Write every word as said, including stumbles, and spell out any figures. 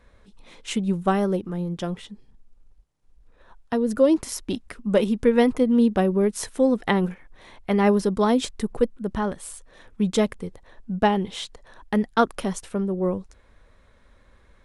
should you violate my injunction." I was going to speak, but he prevented me by words full of anger, and I was obliged to quit the palace, rejected, banished, an outcast from the world.